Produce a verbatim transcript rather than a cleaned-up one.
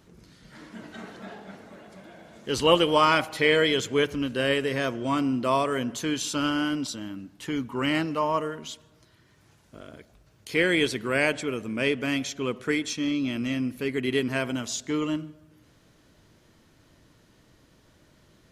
His lovely wife, Terry, is with him today. They have one daughter and two sons and two granddaughters. Uh, Carrie is a graduate of the Maybank School of Preaching and then figured he didn't have enough schooling.